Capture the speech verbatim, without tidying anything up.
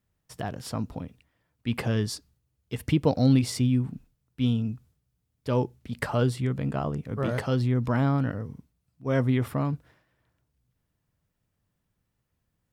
that at some point, because if people only see you being dope because you're Bengali or right. because you're brown or wherever you're from,